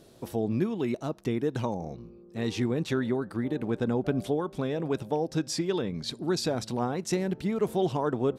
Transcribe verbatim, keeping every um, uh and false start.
beautiful, newly updated home. As you enter, you're greeted with an open floor plan with vaulted ceilings, recessed lights, and beautiful hardwood